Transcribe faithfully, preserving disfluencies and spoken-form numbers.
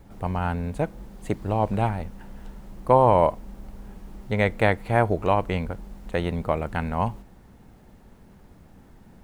ประมาณสักสิบรอบได้ก็ยังไงแกแค่หกรอบเองก็ใจเย็นก่อนละกันเนาะ